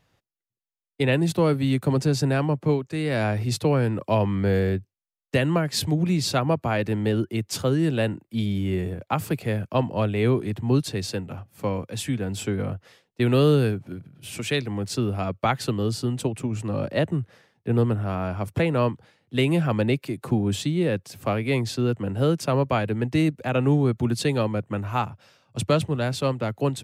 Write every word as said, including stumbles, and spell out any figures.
En anden historie, vi kommer til at se nærmere på, det er historien om øh, Danmarks mulige samarbejde med et tredje land i øh, Afrika om at lave et modtagscenter for asylansøgere. Det er jo noget, øh, Socialdemokratiet har bakset med siden to tusind og atten. Det er noget, man har haft planer om. Længe har man ikke kunne sige at fra regeringens side, at man havde et samarbejde, men det er der nu bulletiner om, at man har. Og spørgsmålet er så, om der er grund til